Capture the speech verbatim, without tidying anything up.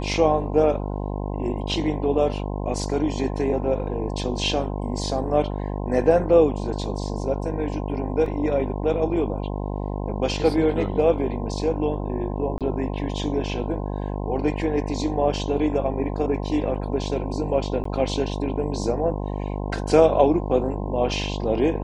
şu anda iki bin dolar asgari ücrete ya da çalışan insanlar neden daha ucuza çalışsın? Zaten mevcut durumda iyi aylıklar alıyorlar. Başka Kesinlikle bir örnek öyle. daha vereyim. Mesela Londra'da iki üç yıl yaşadım. Oradaki yönetici maaşlarıyla Amerika'daki arkadaşlarımızın maaşlarını karşılaştırdığımız zaman kıta Avrupa'nın maaşları